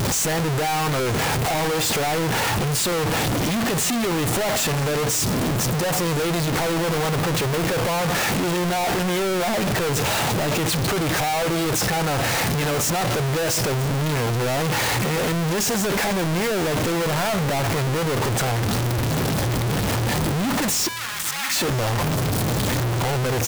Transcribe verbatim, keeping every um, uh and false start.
sanded down or polished, right? And so you can see your reflection, but it's, it's definitely, ladies, you probably wouldn't want to put your makeup on, usually not in here, right? Because like it's pretty cloudy, it's kind of, you know, it's not the best of mirrors, right? And, and this is the kind of mirror that they would have back in biblical times. You can see a reflection though. Oh, but it's